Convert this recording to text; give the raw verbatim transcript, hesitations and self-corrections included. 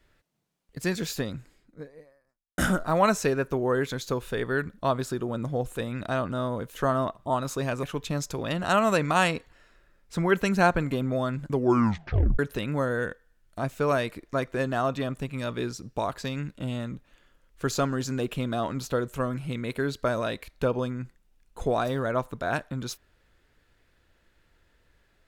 It's interesting. I want to say that the Warriors are still favored, obviously, to win the whole thing. I don't know if Toronto honestly has an actual chance to win. I don't know. They might. Some weird things happened game one. The Warriors weird thing where I feel like like the analogy I'm thinking of is boxing, and for some reason they came out and started throwing haymakers by like doubling Kawhi right off the bat and just